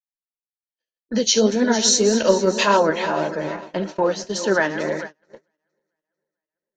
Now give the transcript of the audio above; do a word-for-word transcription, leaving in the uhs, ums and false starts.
The children are soon overpowered, however, and forced to surrender.